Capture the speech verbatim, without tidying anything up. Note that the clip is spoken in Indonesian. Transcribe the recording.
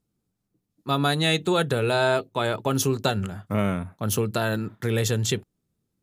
mamanya itu adalah kayak konsultan lah, hmm. konsultan relationship.